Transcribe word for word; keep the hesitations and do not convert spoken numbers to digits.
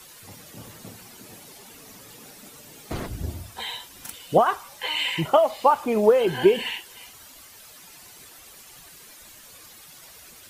What? No fucking way, bitch.